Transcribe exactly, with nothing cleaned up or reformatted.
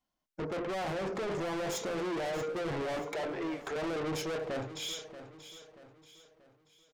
Y bydwraodd gyfrol o storïau byriad gan Eigra Lewis Roberts.